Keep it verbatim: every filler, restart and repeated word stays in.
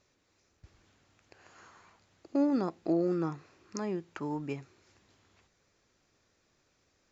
уно уно на ютубе